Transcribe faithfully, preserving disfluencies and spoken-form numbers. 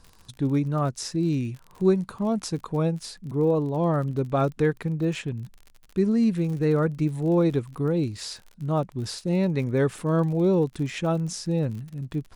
do we not see who in consequence grow alarmed about their condition, believing they are devoid of grace, notwithstanding their firm will to shun sin and to